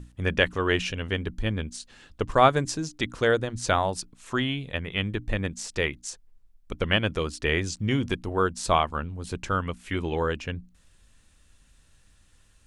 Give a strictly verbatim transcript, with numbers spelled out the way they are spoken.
In the Declaration of Independence, the provinces declare themselves free and independent states. But the men of those days knew that the word sovereign was a term of feudal origin.